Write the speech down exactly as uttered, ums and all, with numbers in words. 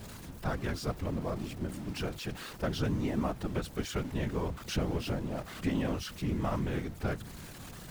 tak jak zaplanowaliśmy w budżecie. Także nie ma to bezpośredniego przełożenia. Pieniążki mamy tak